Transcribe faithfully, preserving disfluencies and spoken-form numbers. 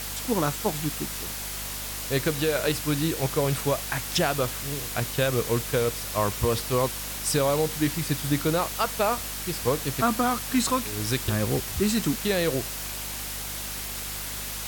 pour la force du truc. Et comme dit Icebody, encore une fois, à cab à fond, à cab, all cops are bastards. C'est vraiment tous les flics, c'est tous des connards, à part Chris Rock. À part Chris Rock, euh, Zeke, un héros. Et c'est tout. Qui est un héros.